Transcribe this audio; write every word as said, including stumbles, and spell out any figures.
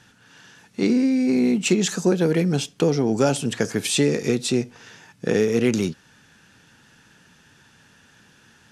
И через какое-то время тоже угаснуть, как и все эти э, религии.